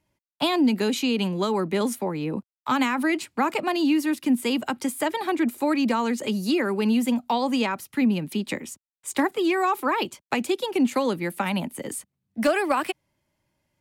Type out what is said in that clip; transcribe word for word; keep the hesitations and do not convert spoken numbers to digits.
and negotiating lower bills for you. On average, Rocket Money users can save up to seven hundred forty dollars a year when using all the app's premium features. Start the year off right by taking control of your finances. Go to Rocket